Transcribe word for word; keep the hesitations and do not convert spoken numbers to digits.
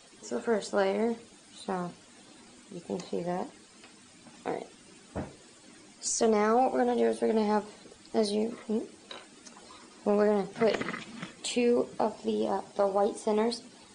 It's the first layer, so you can see that. Alright. So now what we're going to do is we're going to have, as you, well, we're going to put two of the, uh, the white centers